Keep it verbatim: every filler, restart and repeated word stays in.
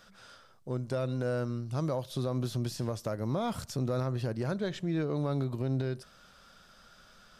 Und dann ähm, haben wir auch zusammen so ein bisschen was da gemacht. Und dann habe ich ja die Handwerksschmiede irgendwann gegründet.